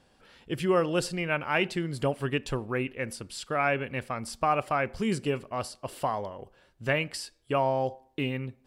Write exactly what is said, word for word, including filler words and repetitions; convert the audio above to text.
If you are listening on iTunes, don't forget to rate and subscribe. And if on Spotify, please give us a follow. Thanks, y'all, in